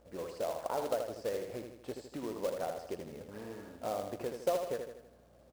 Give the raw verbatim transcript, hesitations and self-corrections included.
yourself. I would like to say, hey, just steward what God's given you. Um, because self-care